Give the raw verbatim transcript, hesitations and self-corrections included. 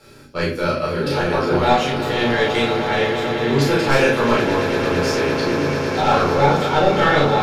like the other tight end for Washington or Jalen Hyatt or something. Who's the tight end for Miami from the state too? Uh, Darnold. I love Darnold.